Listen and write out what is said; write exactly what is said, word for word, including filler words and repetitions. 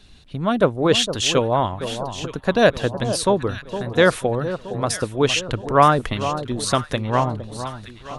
He might have wished to show off, but the cadet had been sober, and therefore must have wished to bribe him to do something wrong.